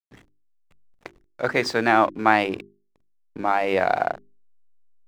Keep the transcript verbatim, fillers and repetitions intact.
Okay, so now my my uh